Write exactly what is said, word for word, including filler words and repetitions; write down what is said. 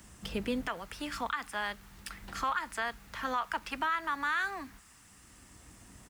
เคบินแต่ว่าพี่เขาอาจจะเขาอาจจะทะเลาะกับที่บ้านมามั้ง